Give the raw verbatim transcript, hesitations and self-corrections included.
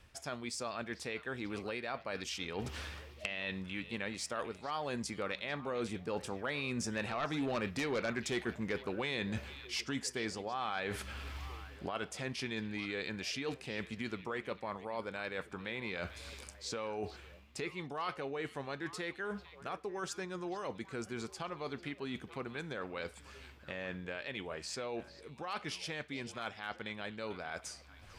Last time we saw Undertaker, he was laid out by the Shield. And you you know, you start with Rollins, you go to Ambrose, you build to Reigns, and then however you want to do it, Undertaker can get the win, streak stays alive. A lot of tension in the uh, in the Shield camp. You do the breakup on Raw the night after Mania. So taking Brock away from Undertaker, not the worst thing in the world, because there's a ton of other people you could put him in there with. And uh, anyway, so Brock as champion's not happening. I know that.